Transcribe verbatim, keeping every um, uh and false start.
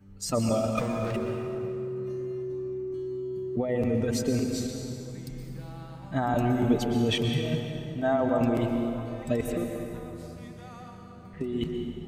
Somewhere over here, way in the distance, and move its position here. Now when we play through, the